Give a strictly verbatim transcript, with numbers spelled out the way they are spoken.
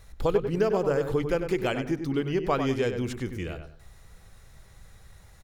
ফলে বিনা বাধায় খৈতানকে গাড়িতে তুলে নিয়ে পালিয়ে যায় দুষ্কৃতীরা।